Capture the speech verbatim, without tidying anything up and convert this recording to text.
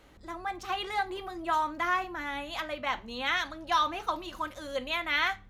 แล้วมันใช่เรื่องที่มึงยอมได้ไหมอะไรแบบเนี้ยมึงยอมให้เขามีคนอื่นเนี่ยนะ